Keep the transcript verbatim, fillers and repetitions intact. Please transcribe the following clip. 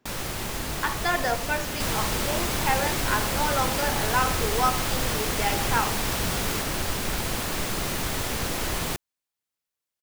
After the first week of school, parents are no longer allowed to walk in with their child.